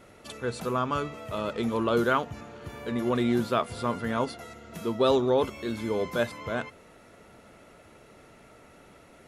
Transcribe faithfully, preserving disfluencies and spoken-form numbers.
pistol ammo uh, in your loadout, and you want to use that for something else, the Well Rod is your best bet.